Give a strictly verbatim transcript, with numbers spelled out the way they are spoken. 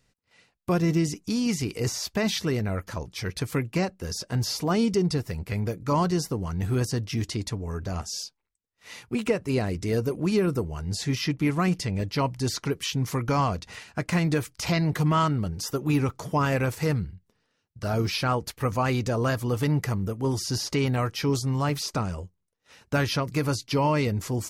But it is easy, especially in our culture, to forget this and slide into thinking that God is the one who has a duty toward us. We get the idea that we are the ones who should be writing a job description for God, a kind of Ten Commandments that we require of Him. Thou shalt provide a level of income that will sustain our chosen lifestyle. Thou shalt give us joy and fulfill